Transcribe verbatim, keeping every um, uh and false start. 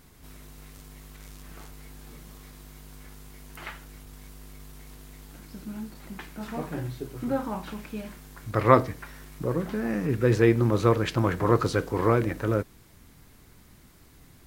براق اوكي براق براق ايش بس زي انه مزار تشتمش براق زي كورال يعني